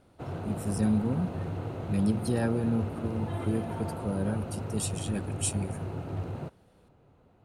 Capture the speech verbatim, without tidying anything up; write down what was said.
Bivuze ngo menya ibyawe n'uko ukwiye kubitwara utitesheje agaciro.